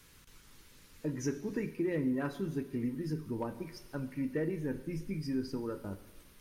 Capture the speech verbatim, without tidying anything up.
Executa i crea enllaços d'equilibris acrobàtics amb criteris artístics i de seguretat.